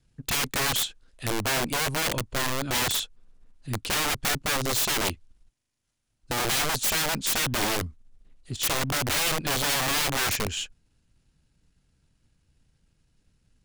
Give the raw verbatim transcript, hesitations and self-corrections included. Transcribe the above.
take us and bring evil upon us, and kill the people of the city. The Lord's servant said to him, It shall be done as our Lord wishes.